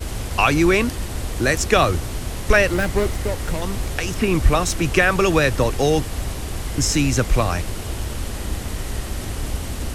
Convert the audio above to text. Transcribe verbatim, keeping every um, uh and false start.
Are you in? Let's go. Play at ladbrokes dot com, eighteen plus, be gamble aware dot org, and C's apply.